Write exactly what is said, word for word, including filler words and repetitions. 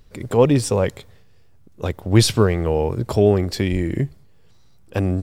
God is like like whispering or calling to you, and